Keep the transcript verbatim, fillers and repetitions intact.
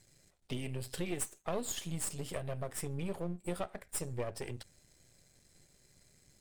Die Industrie ist ausschließlich an der Maximierung ihrer Aktienwerte interessiert.